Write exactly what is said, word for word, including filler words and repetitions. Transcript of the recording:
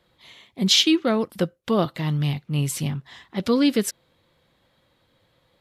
And she wrote the book on magnesium. I believe it's